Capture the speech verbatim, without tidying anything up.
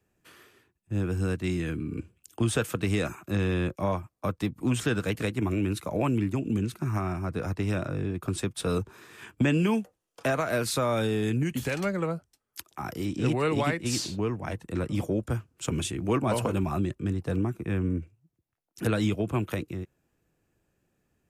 øh, hvad hedder det, øh, udsat for det her. Øh, og, og det udslettede rigtig, rigtig mange mennesker. Over en million mennesker har, har, det, har det her øh, koncept taget. Men nu er der altså øh, nyt... I Danmark, eller hvad? Nej, ikke, worldwide? Ikke, ikke worldwide, eller i Europa, som man siger. Worldwide oh. tror jeg, det er meget mere, men i Danmark, øh, eller i Europa omkring... Øh,